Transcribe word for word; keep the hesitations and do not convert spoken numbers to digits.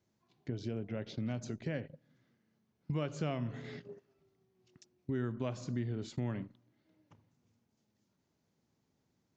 goes the other direction, that's okay. But um, we were blessed to be here this morning.